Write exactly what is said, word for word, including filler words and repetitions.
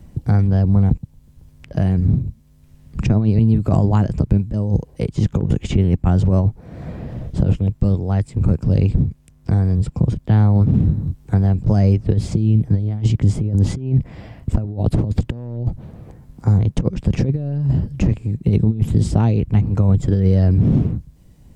and then when I um, do you know what I mean? When you've got a light that's not been built, it just goes extremely bad as well. So I'm just going to build the lighting quickly, and then just close it down, and then play the scene, and then yeah, as you can see on the scene, if I walk towards the door, and I touch the trigger, the trigger it moves to the side, and I can go into the um,